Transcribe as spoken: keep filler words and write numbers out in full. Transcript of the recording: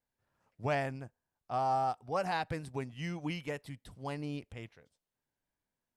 when uh, what happens when you we get to twenty patrons.